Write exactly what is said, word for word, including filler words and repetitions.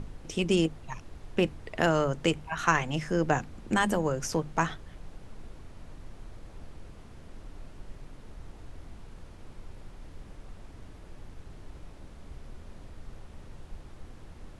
ที่ดีอะปิดเอ่อติดตาข่ายนี่คือแบบน่าจะเวิร์กสุดปะ